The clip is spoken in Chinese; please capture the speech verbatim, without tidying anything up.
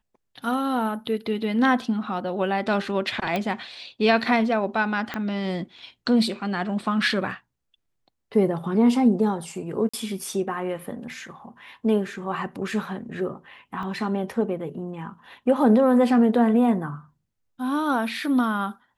啊，对对对，那挺好的。我来到时候查一下，也要看一下我爸妈他们更喜欢哪种方式吧。对的，黄家山一定要去，尤其是七八月份的时候，那个时候还不是很热，然后上面特别的阴凉，有很多人在上面锻炼呢。啊，是吗？